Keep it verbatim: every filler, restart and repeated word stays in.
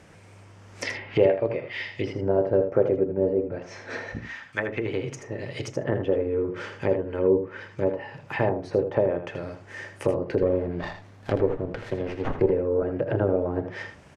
Yeah, okay, this is not a pretty good music, but maybe it's uh, it's to enjoy you, I don't know, but I am so tired uh, for today, and I just want to finish this video and another one